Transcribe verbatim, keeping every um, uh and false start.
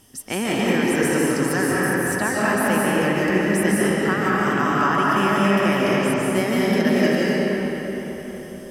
And Irresistible Desserts. Start by saving thirty-three percent in prime on all body care and candles. Then get a